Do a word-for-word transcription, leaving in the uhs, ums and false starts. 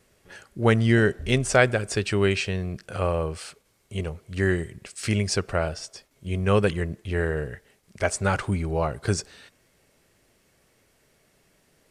When you're inside that situation of, you know, you're feeling suppressed, you know that you're, you're, that's not who you are. Because